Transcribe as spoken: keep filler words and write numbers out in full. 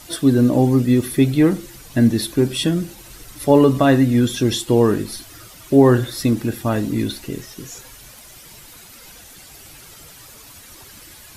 with an overview figure and description, followed by the user stories or simplified use cases.